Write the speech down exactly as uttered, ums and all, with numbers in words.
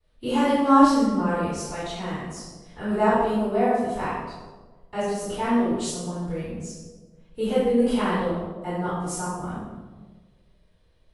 He had enlightened Marius by chance, and without being aware of the fact, as does a candle which someone brings. He had been the candle, and not the someone.